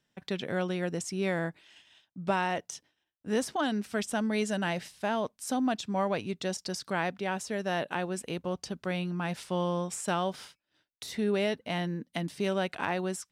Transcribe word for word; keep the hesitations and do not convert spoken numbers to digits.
earlier this year. But this one, for some reason, I felt so much more what you just described, Yasser, that I was able to bring my full self to it and and feel like I was